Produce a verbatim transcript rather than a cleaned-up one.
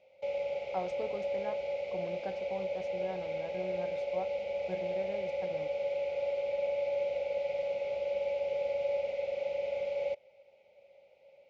Abuztua ekoizpena komunikatzeko gaitasunean oinarri-oinarrizkoa berriro ere biztanle dute.